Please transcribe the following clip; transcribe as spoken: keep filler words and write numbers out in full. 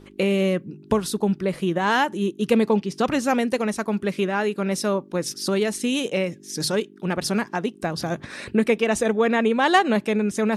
eh, por su complejidad y, y que me conquistó precisamente con esa complejidad y con eso, pues soy así, eh, soy una persona adicta. O sea, no es que quiera ser buena ni mala, no es que sea una